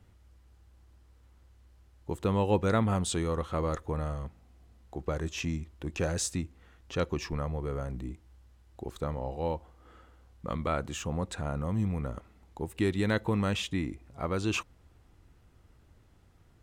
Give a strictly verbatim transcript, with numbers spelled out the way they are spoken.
گفتم آقا برم همسایه‌ها رو خبر کنم. گفت برای چی؟ تو که هستی چک و چونمو ببندی. گفتم آقا من بعد شما تنها میمونم. گفت گریه نکن مشتی، عوضش